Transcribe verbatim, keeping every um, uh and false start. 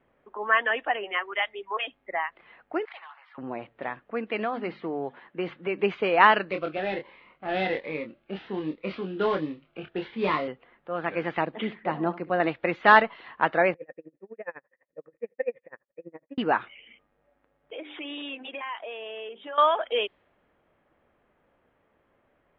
Tucumán hoy para inaugurar mi muestra. Cuéntenos de su muestra, cuéntenos de su de, de, de ese arte, porque a ver, a ver, eh, es un es un don especial, todos aquellos artistas, ¿no?, que puedan expresar a través de la pintura lo que usted expresa, es nativa. Sí, mira, eh, yo... Eh,